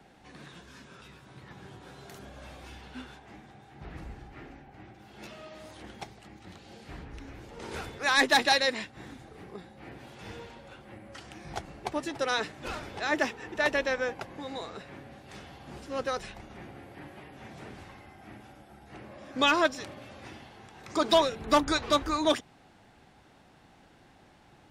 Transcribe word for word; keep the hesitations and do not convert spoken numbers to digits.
あ、痛い痛い痛い痛い。ポチッとな。あ、痛い痛い痛い痛い痛い。もうもう。ちょっと待って待って。マジ。これど毒毒動き。